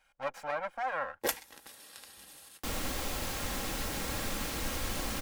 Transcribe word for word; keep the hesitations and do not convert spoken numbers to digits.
Let's light a fire.